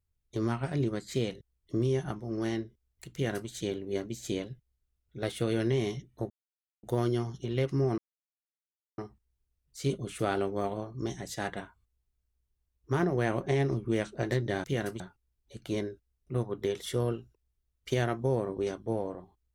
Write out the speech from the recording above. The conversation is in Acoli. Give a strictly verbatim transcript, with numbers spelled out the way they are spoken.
I mwaka alip acel mia abongwen ki pyera abicel wiye abicel, lacoyone ogonyo I leb munu ci ocwalo woko me acata. Man oweko en oywek adada pyera I kin lobo del col pyera aboro wiye aboro.